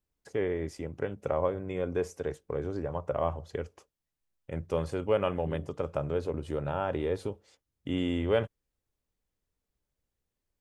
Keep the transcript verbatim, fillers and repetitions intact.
que siempre en el trabajo hay un nivel de estrés, por eso se llama trabajo, ¿cierto? Entonces, bueno, al momento tratando de solucionar y eso, y bueno,